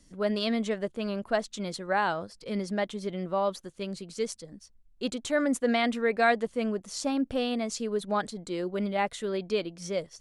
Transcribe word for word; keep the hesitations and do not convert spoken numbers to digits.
When the image of the thing in question is aroused, inasmuch as it involves the thing's existence, it determines the man to regard the thing with the same pain as he was wont to do when it actually did exist.